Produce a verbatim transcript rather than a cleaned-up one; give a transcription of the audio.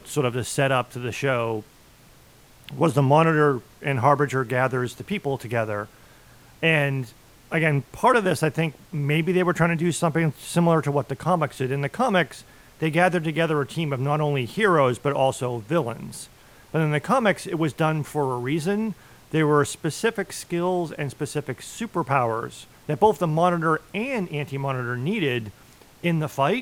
sort of the setup to the show was the Monitor and Harbinger gathers the people together. And again, part of this, I think maybe they were trying to do something similar to what the comics did. In the comics, they gathered together a team of not only heroes, but also villains. But in the comics, it was done for a reason. There were specific skills and specific superpowers that both the Monitor and Anti-Monitor needed in the fight.